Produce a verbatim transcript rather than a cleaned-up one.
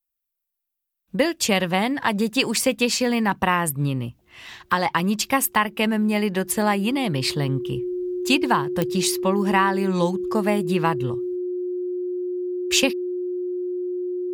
Byl červen a děti už se těšily na prázdniny. Ale Anička s Tarkem měli docela jiné myšlenky. Ti dva totiž spolu hráli loutkové divadlo. Všechny